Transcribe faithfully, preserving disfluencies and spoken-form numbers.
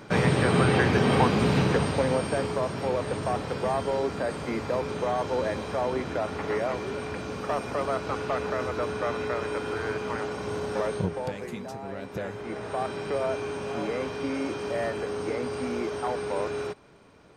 twenty-one ten, cross four left at Fox to Bravo, taxi Delta Bravo and Charlie, traffic three out. Cross four left on Fox Bravo, Delta Bravo, Charlie, Delta twenty-one. Oh, bank into the right there. Foxtrot, Yankee, and Yankee Alpha.